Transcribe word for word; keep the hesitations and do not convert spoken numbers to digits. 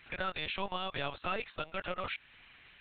દેશોમાં વ્યાવસાયિક સંગઠનો